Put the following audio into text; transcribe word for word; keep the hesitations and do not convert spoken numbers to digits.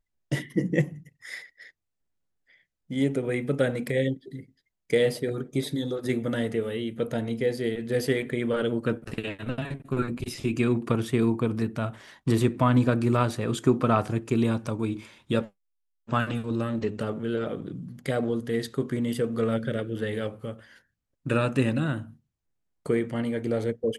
ये तो भाई पता नहीं कैसे कैसे और किसने लॉजिक बनाए थे भाई, पता नहीं कैसे। जैसे कई बार वो करते हैं ना, कोई किसी के ऊपर से वो कर देता, जैसे पानी का गिलास है उसके ऊपर हाथ रख के ले आता कोई, या पानी को लांग देता, बिला- क्या बोलते हैं इसको, पीने से अब गला खराब हो जाएगा आपका, डराते हैं ना। कोई पानी का गिलास है